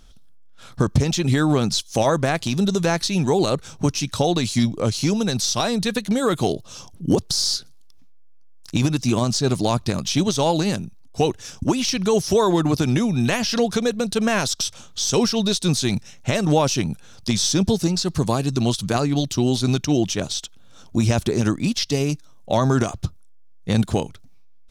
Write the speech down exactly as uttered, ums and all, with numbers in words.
Her penchant here runs far back even to the vaccine rollout, which she called a, hu- a human and scientific miracle. Whoops. Even at the onset of lockdown, she was all in. Quote, we should go forward with a new national commitment to masks, social distancing, hand washing. These simple things have provided the most valuable tools in the tool chest. We have to enter each day armored up. End quote.